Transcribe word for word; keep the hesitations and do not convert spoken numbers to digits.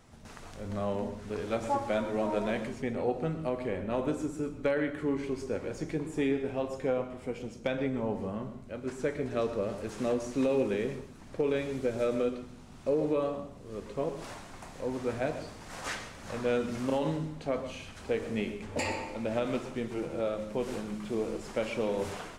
And now the elastic band around the neck has been opened. Okay, now this is a very crucial step. As you can see, the healthcare professional is bending over, and the second helper is now slowly pulling the helmet over the top, over the head, in a non-touch technique. And the helmet's been uh, put into a special